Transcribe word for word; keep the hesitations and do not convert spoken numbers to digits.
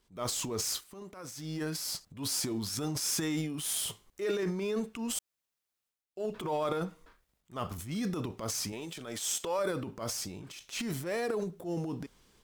das suas fantasias, dos seus anseios, elementos outrora na vida do paciente, na história do paciente, tiveram como